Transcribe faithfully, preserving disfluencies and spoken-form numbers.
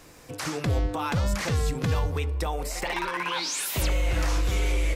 Two more bottles, cause you know it don't stop. Hell yeah.